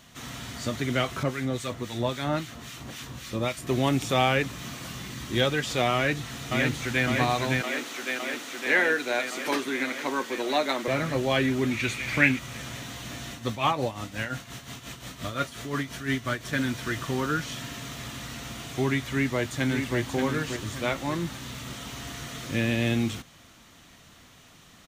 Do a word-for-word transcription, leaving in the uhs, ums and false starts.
Something about covering those up with a lug on. So that's the one side. The other side, the Amsterdam bottle. Amsterdam, Amsterdam, Amsterdam, there, that's supposedly going to cover up with a lug on, but I don't know why you wouldn't just print the bottle on there. Uh, that's forty-three by ten and three quarters. forty-three by ten and three quarters is that one. And